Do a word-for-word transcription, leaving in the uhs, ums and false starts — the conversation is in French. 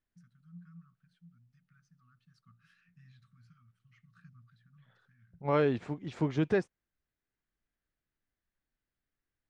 Ça te donne quand même l'impression de te déplacer dans la pièce, quoi. Et j'ai trouvé ça euh, franchement très impressionnant et très, euh, Ouais, il faut, il faut que je teste.